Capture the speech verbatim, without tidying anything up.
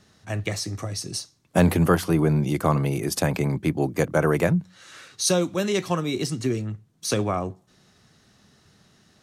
and guessing prices. And conversely, when the economy is tanking, people get better again? So when the economy isn't doing so well,